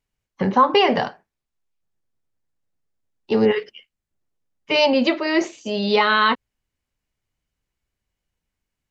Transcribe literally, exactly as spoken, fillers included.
很方便的，有没有？对，你就不用洗呀、